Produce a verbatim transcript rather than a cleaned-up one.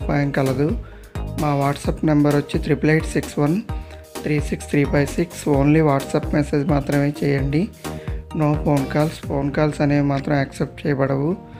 సదుపాయం కలదు. మా వాట్సాప్ నెంబర్ వచ్చి triple eight six one three six three five six. Only WhatsApp message మాత్రమే చేయండి. No phone calls. Phone calls అనేవి మాత్రం యాక్సెప్ట్ చేయబడవు.